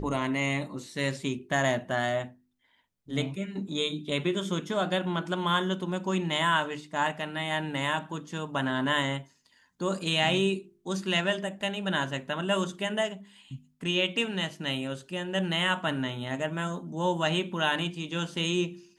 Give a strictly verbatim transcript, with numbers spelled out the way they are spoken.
पुराने उससे सीखता रहता है। हम्म। लेकिन ये ये भी तो सोचो, अगर मतलब मान लो तुम्हें कोई नया आविष्कार करना है या नया कुछ बनाना है, तो हम्म। एआई उस लेवल तक का नहीं बना सकता। मतलब उसके अंदर क्रिएटिवनेस नहीं है, उसके अंदर नयापन नहीं है। अगर मैं वो वही पुरानी चीजों से ही